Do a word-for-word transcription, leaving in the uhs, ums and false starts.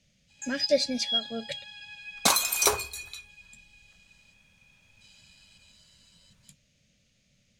Mach dich nicht verrückt.